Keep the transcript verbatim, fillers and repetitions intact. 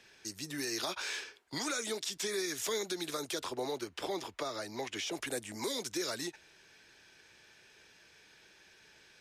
et Vidueira. Nous l'avions quitté fin deux mille vingt-quatre au moment de prendre part à une manche de championnat du monde des rallyes.